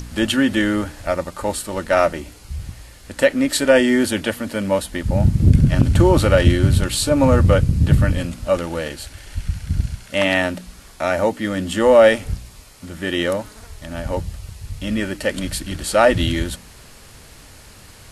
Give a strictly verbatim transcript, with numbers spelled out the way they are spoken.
didgeridoo out of a coastal agave. The techniques that I use are different than most people, and the tools that I use are similar but different in other ways. And I hope you enjoy the video, and I hope any of the techniques that you decide to use